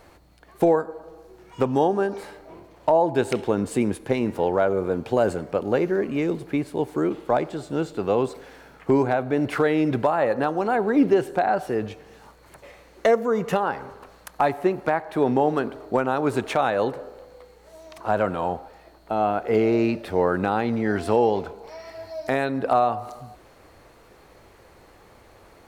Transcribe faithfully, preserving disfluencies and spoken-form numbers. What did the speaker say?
For the moment, all discipline seems painful rather than pleasant, but later it yields peaceful fruit, righteousness to those who have been trained by it. Now, when I read this passage, every time I think back to a moment when I was a child, I don't know, uh, eight or nine years old, and uh,